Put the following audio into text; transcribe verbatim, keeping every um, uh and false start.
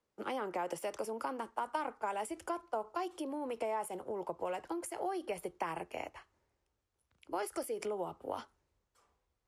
ajankäytöstä, jotka sun kannattaa tarkkailla ja sitten katsoa kaikki muu, mikä jää sen ulkopuolelle, että onko se oikeasti tärkeää. Voisiko siitä luopua?